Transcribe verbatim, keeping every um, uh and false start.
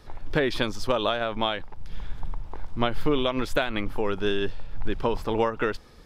patience as well. I have my my full understanding for the the postal workers.